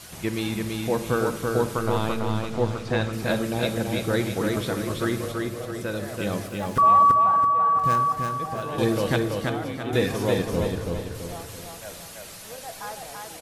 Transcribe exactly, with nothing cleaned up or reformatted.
Give me, give me four for four for nine, nine four for ten every night. That'd be great. Forty for seventy-three, three instead of you know, you know, ten, ten. It is kind of, kind of, it is.